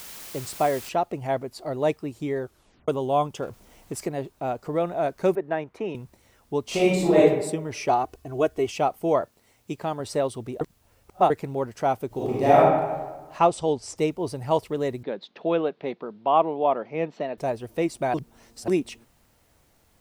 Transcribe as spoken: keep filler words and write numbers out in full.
inspired shopping habits are likely here for the long term. It's going to, uh, Corona, uh, COVID nineteen will change the way consumers shop and what they shop for. E-commerce sales will be up, brick and mortar traffic will be down. Household staples and health-related goods, toilet paper, bottled water, hand sanitizer, face masks, bleach,